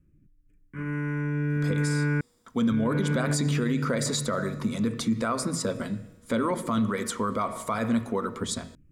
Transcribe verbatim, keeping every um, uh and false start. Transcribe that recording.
Pace. When the mortgage-backed security crisis started at the end of two thousand seven, federal fund rates were about five and a quarter percent.